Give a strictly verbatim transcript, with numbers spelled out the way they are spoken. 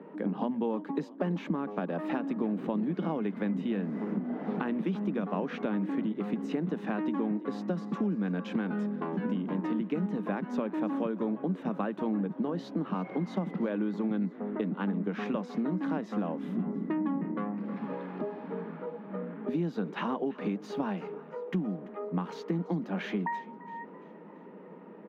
in Homburg ist Benchmark bei der Fertigung von Hydraulikventilen. Ein wichtiger Baustein für die effiziente Fertigung ist das Toolmanagement, die intelligente Werkzeugverfolgung und Verwaltung mit neuesten Hard- und Softwarelösungen in einem geschlossenen Kreislauf. Wir sind H O P zwei. Du machst den Unterschied.